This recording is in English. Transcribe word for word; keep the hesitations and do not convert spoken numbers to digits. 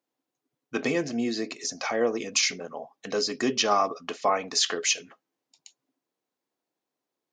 The band's music is entirely instrumental and does a good job of defying description.